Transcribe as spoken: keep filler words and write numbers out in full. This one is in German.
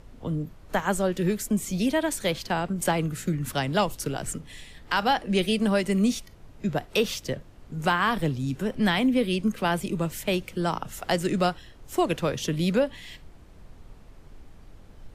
Und da sollte höchstens jeder das Recht haben, seinen Gefühlen freien Lauf zu lassen. Aber wir reden heute nicht über echte, wahre Liebe. Nein, wir reden quasi über Fake Love, also über vorgetäuschte Liebe.